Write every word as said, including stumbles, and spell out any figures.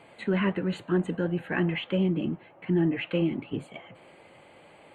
who have the responsibility for understanding can understand, he said.